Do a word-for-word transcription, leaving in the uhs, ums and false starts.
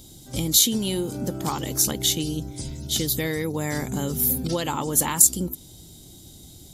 and she knew the products. Like she, she was very aware of what I was asking